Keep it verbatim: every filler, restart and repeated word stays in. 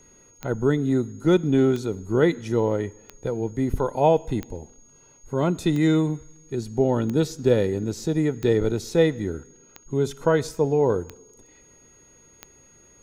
I bring you good news of great joy that will be for all people. For unto you is born this day in the city of David a Savior, who is Christ the Lord.